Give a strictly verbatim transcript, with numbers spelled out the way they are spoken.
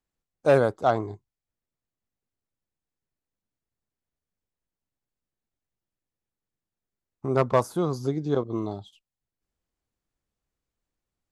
Evet, aynen. Ne basıyor, hızlı gidiyor bunlar.